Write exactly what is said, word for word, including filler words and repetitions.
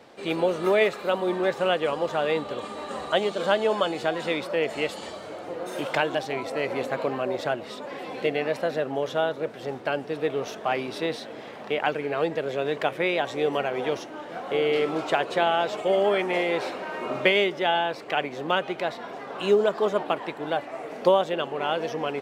Sentimos nuestra, muy nuestra, la llevamos adentro. Año tras año Manizales se viste de fiesta y Caldas se viste de fiesta con Manizales. Tener a estas hermosas representantes de los países eh, al Reinado Internacional del Café ha sido maravilloso. Eh, muchachas jóvenes, bellas, carismáticas y una cosa particular, todas enamoradas de su Manizales.